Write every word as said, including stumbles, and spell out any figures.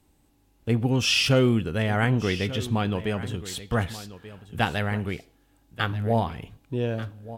They will show that they are angry. They just might not be able to express that they're angry and why. Yeah.